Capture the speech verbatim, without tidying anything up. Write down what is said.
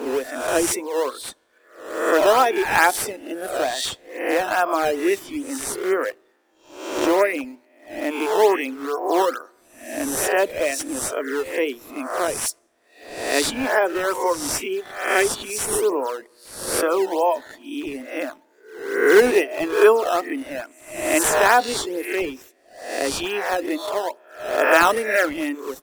with enticing words. For though I be absent in the flesh, yet am I with you in spirit, joying and beholding your order, and the steadfastness of your faith in Christ. As ye have therefore received Christ Jesus the Lord, so walk ye in him, rooted and built up in him, and established in the faith, as ye have been taught, abounding therein with